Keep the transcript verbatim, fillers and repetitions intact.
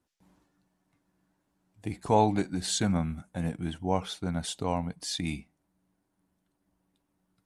They called it the Simum, and it was worse than a storm at sea.